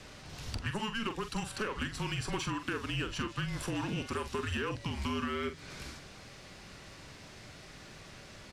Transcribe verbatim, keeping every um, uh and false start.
Vi kommer bjuda på en tuff tävling som ni som har kört även i Enköping får återhämta rejält under...